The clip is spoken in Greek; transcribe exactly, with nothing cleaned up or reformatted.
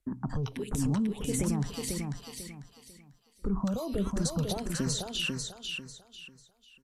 από εκεί μόνο και περάσεις. Προχωρώντας το σκοπό σου.